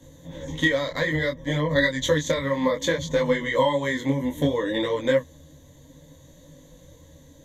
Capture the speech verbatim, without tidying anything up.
I even got, you know, I got Detroit tatted on my chest. That way we always moving forward, you know, never